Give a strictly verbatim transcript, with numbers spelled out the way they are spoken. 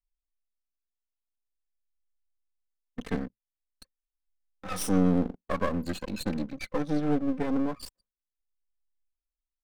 Okay. Hast du aber an sich eigentlich eine Lieblingspause, die du gerne machst?